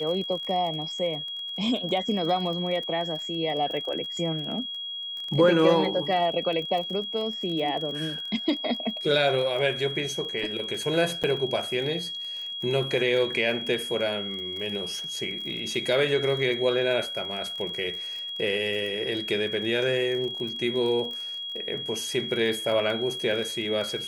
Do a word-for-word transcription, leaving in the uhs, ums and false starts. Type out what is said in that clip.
hoy toca, no sé, ya si nos vamos muy atrás así a la recolección, ¿no? Bueno, que hoy me toca recolectar frutos y a dormir. Claro, a ver, yo pienso que lo que son las preocupaciones no creo que antes fueran menos. Sí, y si cabe, yo creo que igual eran hasta más, porque eh, el que dependía de un cultivo, eh, pues siempre estaba la angustia de si iba a ser